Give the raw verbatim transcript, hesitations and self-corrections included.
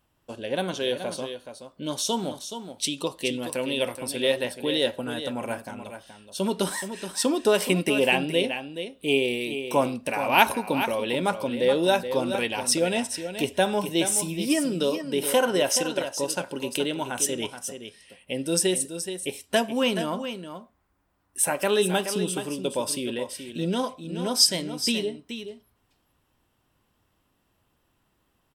la gran mayoría de los casos, no somos, somos chicos que chicos nuestra única que responsabilidad es la escuela y después nos estamos rascando. rascando. Somos, to somos, to somos toda gente somos grande, grande eh, con, trabajo, con trabajo, con problemas, con, problemas, con deudas, con, deudas, con, relaciones, con relaciones, que estamos, que estamos decidiendo, decidiendo dejar de hacer otras cosas porque queremos, porque hacer, queremos esto. hacer esto. Entonces, Entonces está bueno... Está bueno sacarle el sacarle máximo usufructo posible, posible y no, y no, no sentir... No sentir